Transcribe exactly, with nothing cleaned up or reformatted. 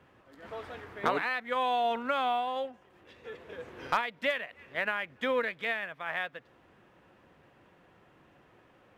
I'll have you all know I did it, and I'd do it again if I had the...